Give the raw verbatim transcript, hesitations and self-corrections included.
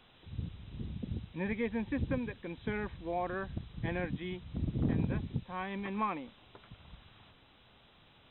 An irrigation system that conserves water, energy, and thus time and money.